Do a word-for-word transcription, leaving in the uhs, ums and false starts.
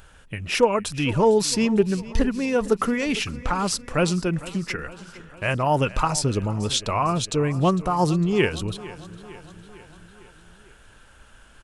In short, the whole seemed an epitome of the creation, past, present, and future, and all that passes among the stars during one thousand years was